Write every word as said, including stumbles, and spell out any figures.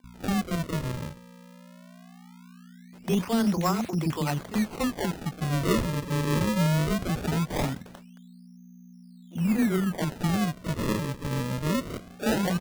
Des points droits ou décoratifs sont particuliers.